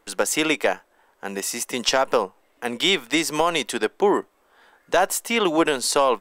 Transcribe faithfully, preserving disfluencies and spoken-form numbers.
basilica and the Sistine Chapel and give this money to the poor. That still wouldn't solve